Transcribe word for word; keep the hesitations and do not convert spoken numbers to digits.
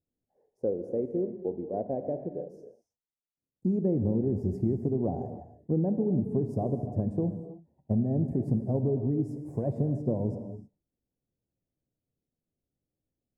So stay tuned, we'll be right back after this. eBay Motors is here for the ride. Remember when you first saw the potential? And then through some elbow grease, fresh installs,